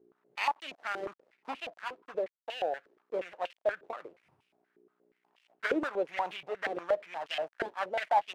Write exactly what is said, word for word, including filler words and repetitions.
Oftentimes, who should come to their soul is a third party. David was one who did that and recognized that. As a matter of fact,